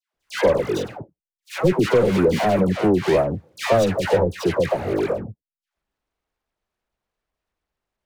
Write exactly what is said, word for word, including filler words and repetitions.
Korvien. Heti korvien äänen kuultuaan kansa kohotti sotahuudon.